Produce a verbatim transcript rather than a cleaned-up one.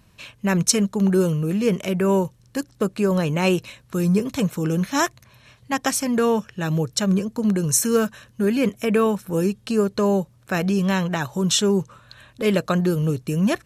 nằm trên cung đường nối liền Edo, tức Tokyo ngày nay, với những thành phố lớn khác. Nakasendo là một trong những cung đường xưa nối liền Edo với Kyoto và đi ngang đảo Honshu. Đây là con đường nổi tiếng nhất